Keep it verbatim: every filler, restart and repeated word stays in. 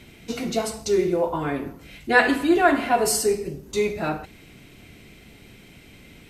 You can just do your own. Now, if you don't have a super duper